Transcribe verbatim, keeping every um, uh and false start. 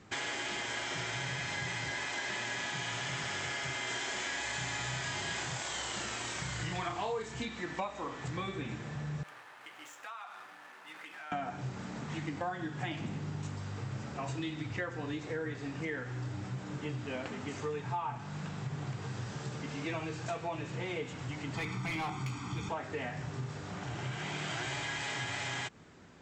You want to always keep your buffer moving. If you stop, you can uh, you can burn your paint. You also need to be careful of these areas in here. It, uh, it gets really hot. If you get on this up on this edge, you can take the paint off just like that.